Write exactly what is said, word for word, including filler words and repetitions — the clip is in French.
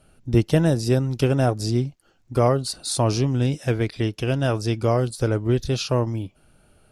Des Canadian Grenadier Guards sont jumelés avec les Grenadier Guards de la British Army.